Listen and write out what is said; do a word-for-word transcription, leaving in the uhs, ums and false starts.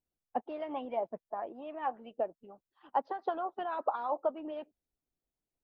अकेला नहीं रह सकता, ये मैं अग्री करती हूँ। अच्छा चलो फिर आप आओ कभी मेरे